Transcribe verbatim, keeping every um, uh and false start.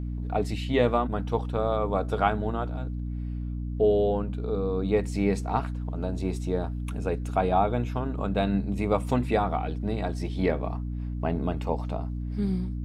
Als ich hier war, meine Tochter war drei Monate alt und äh, jetzt sie ist acht und dann sie ist hier seit drei Jahren schon und dann sie war fünf Jahre alt, ne, als sie hier war, mein, meine Tochter. Hm.